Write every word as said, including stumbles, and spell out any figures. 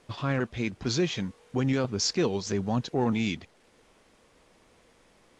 a higher paid position, when you have the skills they want or need.